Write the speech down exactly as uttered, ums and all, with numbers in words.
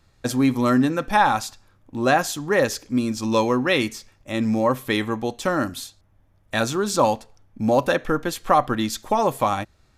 As we've learned in the past, less risk means lower rates and more favorable terms. As a result, multipurpose properties qualify